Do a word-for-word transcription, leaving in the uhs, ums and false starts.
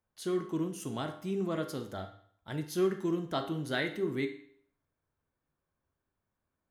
चड करून सुमार तीन वरां चलता, आनी चड करून तातूंत जायत्यो वेग